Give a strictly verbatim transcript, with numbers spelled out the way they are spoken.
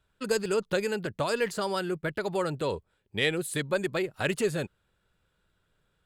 గదిలో తగినంత టాయిలెట్ సామాన్లు పెట్టకపోవడంతో నేను సిబ్బందిపై అరిచేసాను.